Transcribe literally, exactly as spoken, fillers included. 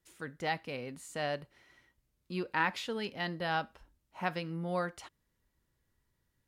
for decades said you actually end up having more time.